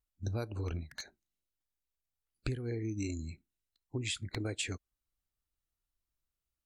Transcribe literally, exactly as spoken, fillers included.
Два дворника. Первое видение. Уличный кабачок.